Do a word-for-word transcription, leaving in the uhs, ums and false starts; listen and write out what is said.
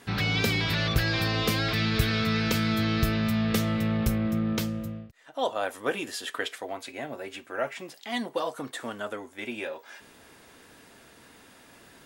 Hello everybody, this is Christopher once again with A G Productions, and welcome to another video.